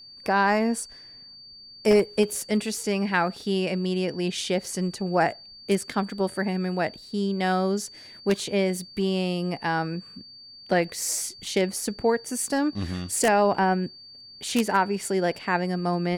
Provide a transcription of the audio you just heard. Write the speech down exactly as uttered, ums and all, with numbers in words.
guys, it it's interesting how he immediately shifts into what is comfortable for him and what he knows, which is being um like Shiv's support system. Mm-hmm. So um she's obviously like having a moment